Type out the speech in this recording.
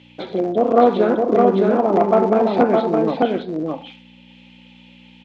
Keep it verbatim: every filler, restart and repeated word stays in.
L'esplendor roja il·luminava la part baixa dels ninots.